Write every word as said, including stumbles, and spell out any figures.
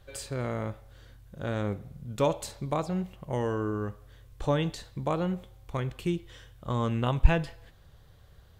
uh, uh, dot button or point button, point key on numpad.